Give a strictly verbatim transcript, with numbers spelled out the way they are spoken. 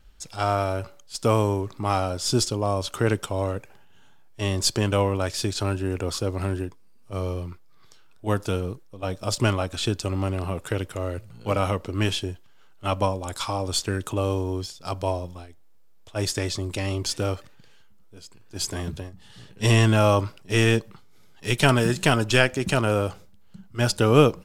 I stole my sister-in-law's credit card and spent over like six hundred or seven hundred um, worth of, like, I spent like a shit ton of money on her credit card yeah. without her permission. And I bought like Hollister clothes. I bought like PlayStation game stuff. This this damn thing. And um, it it kind of it kind of jacked, it kind of messed her up.